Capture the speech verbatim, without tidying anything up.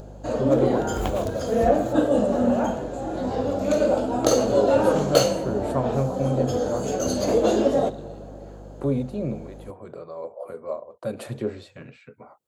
是上升空间比较小，不一定努力就会得到回报，但这就是现实吧。